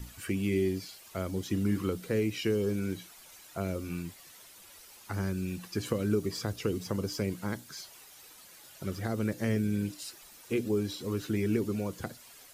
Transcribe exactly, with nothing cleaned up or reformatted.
for years. Um, obviously moved locations, um, and just felt a little bit saturated with some of the same acts. And obviously having the ends, it was obviously a little bit more attached